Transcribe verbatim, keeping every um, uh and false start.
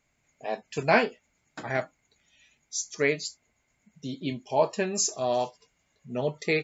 And tonight, I have stressed the importance of notation